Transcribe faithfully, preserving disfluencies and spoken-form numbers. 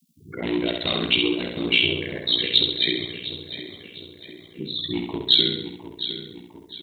Going back to our original definition, okay, so it's a T, it's a T, it's a T, is equal to, equal to, equal to.